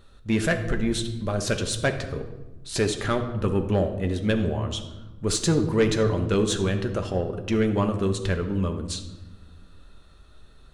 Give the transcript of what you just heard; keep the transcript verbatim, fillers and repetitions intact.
The effect produced by such a spectacle, says Count de Vaublanc in his memoirs, was still greater on those who entered the hall during one of those terrible moments.